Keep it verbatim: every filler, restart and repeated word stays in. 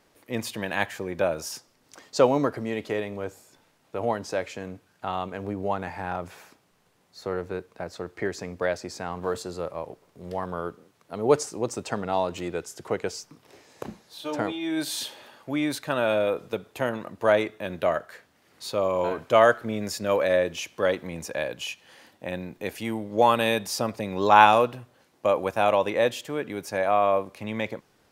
instrument actually does. So when we're communicating with the horn section um, and we want to have sort of it, that sort of piercing brassy sound versus a, a warmer, I mean, what's what's the terminology that's the quickest? So term? we use we use kind of the term bright and dark. So okay. dark means no edge, bright means edge. And if you wanted something loud but without all the edge to it, you would say, oh, can you make it